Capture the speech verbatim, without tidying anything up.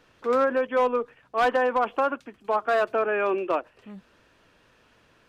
Böyle yolu ayday başladık biz Bakayata rayonunda. Hı.